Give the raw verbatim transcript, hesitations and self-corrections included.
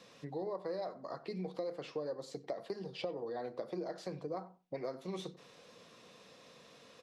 جوه فهي اكيد مختلفه شويه، بس التقفيل شبهه، يعني التقفيل الاكسنت ده من ألفين وستة